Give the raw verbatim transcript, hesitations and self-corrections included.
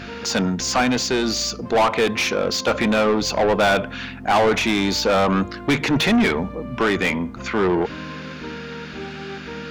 and sinuses, blockage, uh, stuffy nose, all of that, allergies. Um, we continue breathing through